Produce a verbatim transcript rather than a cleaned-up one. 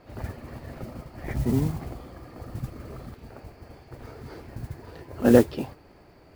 Olha aqui.